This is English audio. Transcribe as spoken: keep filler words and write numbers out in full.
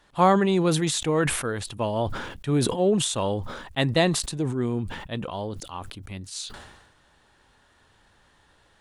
Harmony was restored first of all to his own soul, and thence to the room and all its occupants.